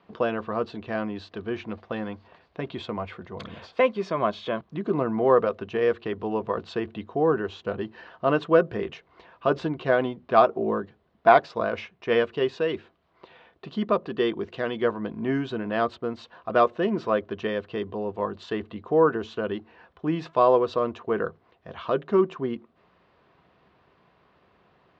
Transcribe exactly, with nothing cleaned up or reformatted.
planner for Hudson County's Division of Planning. Thank you so much for joining us. Thank you so much, Jim. You can learn more about the J F K Boulevard Safety Corridor Study on its webpage, hudsoncounty.org backslash JFK Safe. To keep up to date with county government news and announcements about things like the J F K Boulevard Safety Corridor Study, please follow us on Twitter at HUDCO Tweet